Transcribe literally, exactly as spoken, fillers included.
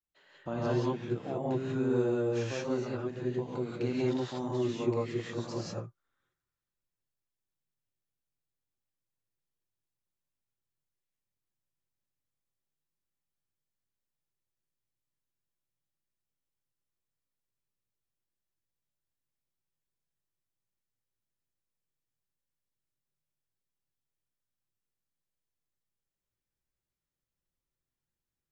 Par exemple, on peut euh, choisir un peu l'époque Game of Thrones ou quelque chose comme ça.